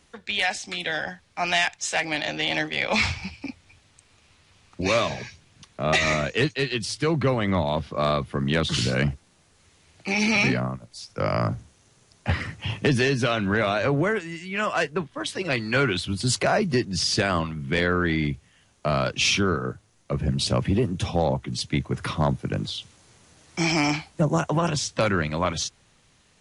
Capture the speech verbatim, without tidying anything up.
B S meter on that segment in the interview. Well, uh, it, it, it's still going off uh, from yesterday, mm-hmm. to be honest. Uh, it is unreal. Where you know, I, the first thing I noticed was this guy didn't sound very uh, sure of himself. He didn't talk and speak with confidence. Mm-hmm. A lot, a lot of stuttering, a lot of